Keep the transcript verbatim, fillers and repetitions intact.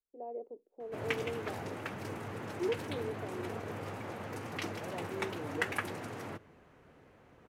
şeyler yapıp sonra evlenin de. Nasıl insanlar?